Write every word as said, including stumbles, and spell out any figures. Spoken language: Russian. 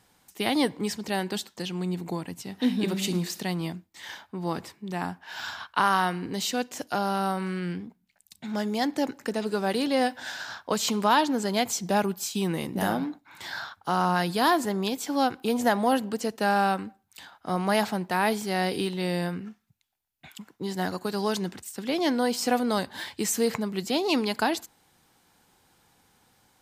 состояние, несмотря на то, что даже мы не в городе mm-hmm. и вообще не в стране. Вот, да. А насчет эм, момента, когда вы говорили, очень важно занять себя рутиной, да? да? А, я заметила, я не знаю, может быть, это моя фантазия или, не знаю, какое-то ложное представление, но и все равно из своих наблюдений, мне кажется,